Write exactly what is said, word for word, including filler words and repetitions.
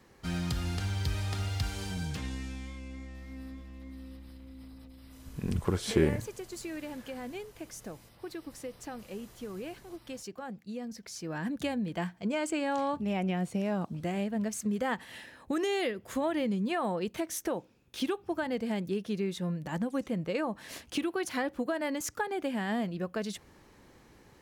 음, 그렇지. 실제 주식요일에 함께하는 텍스톡 호주 국세청 에이티오의 한국 계시권 이양숙 씨와 함께합니다. 안녕하세요. 네, 안녕하세요. 네, 반갑습니다. 오늘 구월에는요, 이 텍스톡 기록 보관에 대한 얘기를 좀 나눠볼 텐데요. 기록을 잘 보관하는 습관에 대한 이 몇 가지